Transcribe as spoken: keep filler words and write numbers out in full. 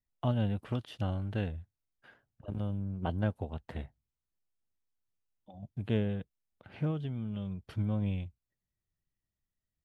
아니, 아니, 그렇진 않은데 나는 만날 것 같아. 어, 이게 헤어지면은 분명히